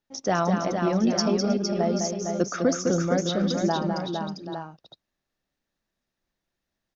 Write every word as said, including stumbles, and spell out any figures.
down at the only table in place, the Crystal Merchant laughed.